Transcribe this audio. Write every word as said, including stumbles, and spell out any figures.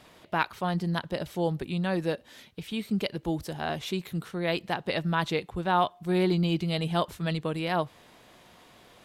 back, finding that bit of form, but you know that if you can get the ball to her, she can create that bit of magic without really needing any help from anybody else.